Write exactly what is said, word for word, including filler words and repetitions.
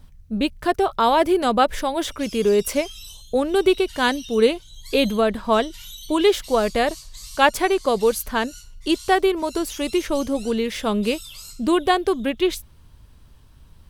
বিখ্যাত আওয়াধি নবাব সংস্কৃতি রয়েছে, অন্যদিকে কানপুরে এডওয়ার্ড হল, পুলিশ কোয়ার্টার, কাছারি কবরস্থান ইত্যাদির মতো স্মৃতিসৌধগুলির সঙ্গে দুর্দান্ত ব্রিটিশ